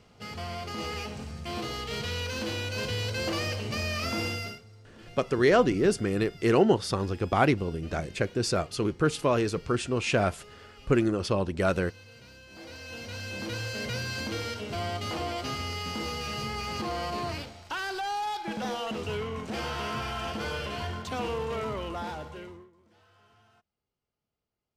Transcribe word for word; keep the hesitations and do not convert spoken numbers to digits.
But the reality is, man, it, it almost sounds like a bodybuilding diet. Check this out. So we, first of all, he has a personal chef putting this all together. I love you, Lord, Lou. Tell the world I do.